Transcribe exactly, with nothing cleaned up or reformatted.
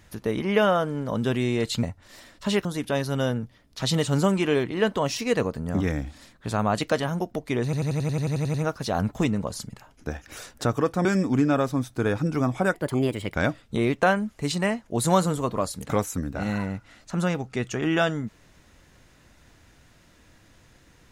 때 일 년 언저리의 징계. 사실 선수 입장에서는 자신의 전성기를 일 년 동안 쉬게 되거든요. 예. 그래서 아마 아직까지는 한국 복귀를 생각하지 않고 있는 것 같습니다. 네. 자, 그렇다면 우리나라 선수들의 한 주간 활약도 정리해 주실까요? 예, 일단 대신에 오승환 선수가 돌아왔습니다. 그렇습니다. 예, 삼성에 복귀했죠. 일 년